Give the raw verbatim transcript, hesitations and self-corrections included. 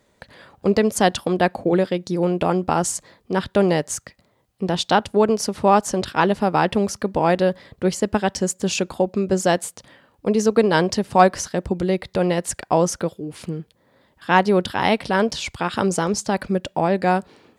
und dem Zentrum der Kohleregion Donbass nach Donezk. In der Stadt wurden zuvor zentrale Verwaltungsgebäude durch separatistische Gruppen besetzt und die sogenannte Volksrepublik Donezk ausgerufen. Radio Dreieckland sprach am Samstag mit Olga,